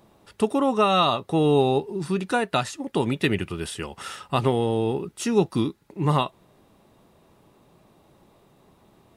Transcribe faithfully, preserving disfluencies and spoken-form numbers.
ところがこう振り返って足元を見てみるとですよ、あの中国、まあ